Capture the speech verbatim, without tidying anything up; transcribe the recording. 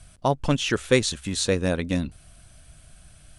I'll punch your face if you say that again.